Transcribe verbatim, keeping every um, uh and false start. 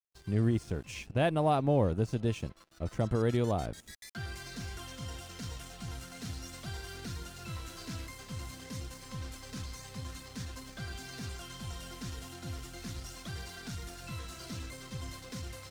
new research. That and a lot more this edition of Trumpet Radio Live.